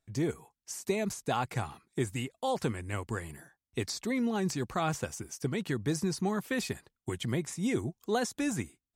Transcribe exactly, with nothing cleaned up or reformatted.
do. Stamps dot com is the ultimate no-brainer. It streamlines your processes to make your business more efficient, which makes you less busy.